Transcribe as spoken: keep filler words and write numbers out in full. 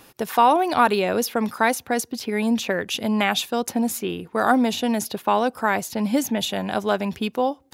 The following audio is from Christ Presbyterian Church in Nashville, Tennessee, where our mission is to follow Christ in His mission of loving people,